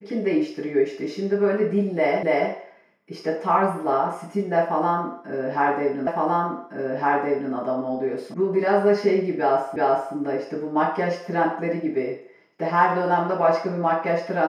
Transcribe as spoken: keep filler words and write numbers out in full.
şekil değiştiriyor işte. Şimdi böyle dille, işte tarzla, stille falan e, her devrin falan e, her devrin adamı oluyorsun. Bu biraz da şey gibi aslında işte bu makyaj trendleri gibi. İşte her dönemde başka bir makyaj trendi